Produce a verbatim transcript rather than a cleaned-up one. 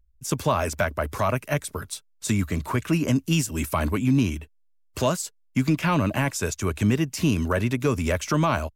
Supplies backed by product experts, so you can quickly and easily find what you need. Plus, you can count on access to a committed team ready to go the extra mile